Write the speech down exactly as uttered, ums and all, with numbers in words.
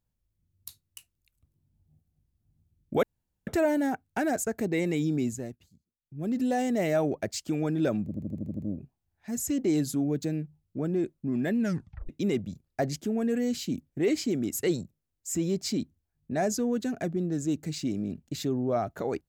Wata rana ana tsaka da yanayi mai zafi, wani dila yana yawo a cikin wani lambu har sai da ya zo wajen wani nunannen inabi a jikin wani reshe, reshe mai tsayi, sai ya ce, na zo wajen abin da zai kashe min ƙishirwa kawai.